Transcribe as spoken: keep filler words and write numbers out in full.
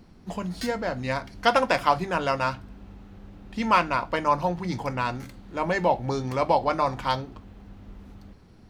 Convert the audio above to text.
คนเหี้ยแบบเนี้ยก็ตั้งแต่คราวที่นั้นแล้วนะที่มันอะไปนอนห้องผู้หญิงคนนั้นแล้วไม่บอกมึงแล้วบอกว่านอนค้าง